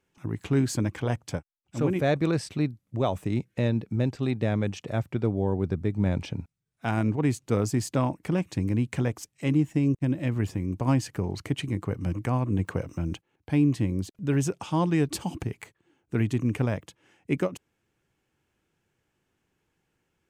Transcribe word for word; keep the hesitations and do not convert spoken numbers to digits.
a recluse and a collector. And so fabulously he, wealthy and mentally damaged after the war with a big mansion. And what he does is start collecting, and he collects anything and everything, bicycles, kitchen equipment, garden equipment, paintings. There is hardly a topic that he didn't collect. It got